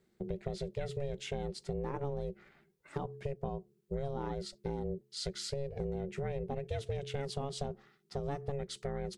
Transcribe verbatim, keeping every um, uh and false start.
because it gives me a chance to not only help people realize and succeed in their dream, but it gives me a chance also to let them experience